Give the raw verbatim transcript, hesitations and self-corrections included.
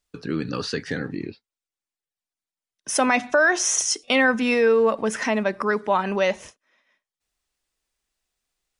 through in those six interviews? So my first interview was kind of a group one with